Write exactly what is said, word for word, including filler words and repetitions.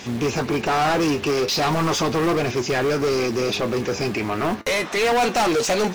empiece a aplicar y que seamos nosotros los beneficiarios de, de esos veinte céntimos, ¿no? Eh, estoy aguantando, echando un